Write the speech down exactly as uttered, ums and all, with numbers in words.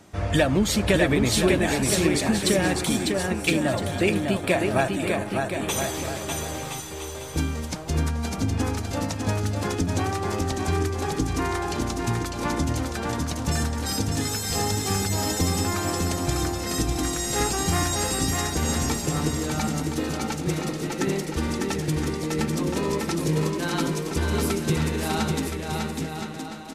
La música de Venezuela se escucha aquí, en Auténtica Radio.